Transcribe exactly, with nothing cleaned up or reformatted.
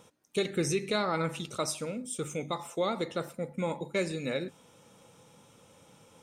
Quelques écarts à l'infiltration se font parfois avec l'affrontement occasionnel.